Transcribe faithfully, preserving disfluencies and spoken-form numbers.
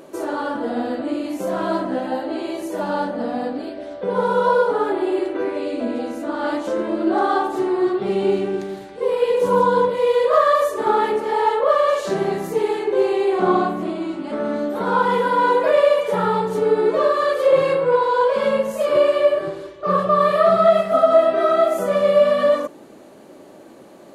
Suddenly, suddenly, suddenly, nobody brings my true love to me. He told me last night there were ships in the offing, and I hurried down to the deep rolling sea, but my eye could not see it.